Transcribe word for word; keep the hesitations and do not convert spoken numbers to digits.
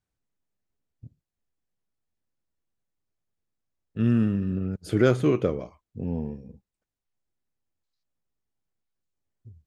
うん、そりゃそうだわ。うん。